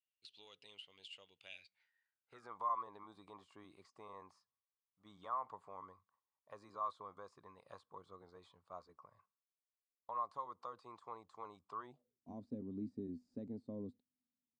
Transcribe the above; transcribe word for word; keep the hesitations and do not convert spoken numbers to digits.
explore themes from his troubled past. His involvement in the music industry extends beyond performing, as he's also invested in the esports organization Fosse Clan. On October thirteenth, twenty twenty-three, Offset released his second solo